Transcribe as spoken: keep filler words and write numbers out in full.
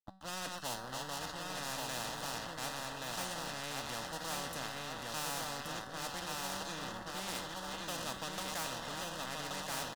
วาดของน้องๆทีมงานแบบต่างครับถ้ายังไงเดี๋ยวพวกเราจะเดี๋ยวพวกเราจะพาไปดูห้องอื่นที่ตรงกับความต้องการของคุณลุงกับพอดีไหมครับ